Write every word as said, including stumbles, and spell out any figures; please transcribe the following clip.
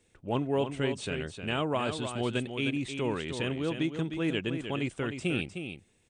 One World Trade Center now rises more than eighty stories and will be completed in twenty thirteen.